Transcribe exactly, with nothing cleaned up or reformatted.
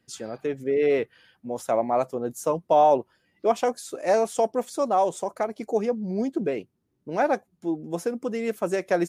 assistia na T V, mostrava a Maratona de São Paulo. Eu achava que isso era só profissional, só cara que corria muito bem. Não era, você não poderia fazer aquela